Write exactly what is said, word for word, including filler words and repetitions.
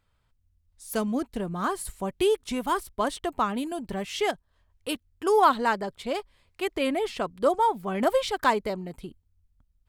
સમુદ્રમાં સ્ફટિક જેવા સ્પષ્ટ પાણીનું દૃશ્ય એટલું આહલાદક છે કે તેને શબ્દોમાં વર્ણવી શકાય તેમ નથી!